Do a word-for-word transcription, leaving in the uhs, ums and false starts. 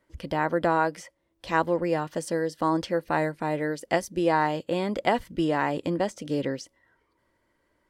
cadaver dogs, cavalry officers, volunteer firefighters, S B I, and F B I investigators.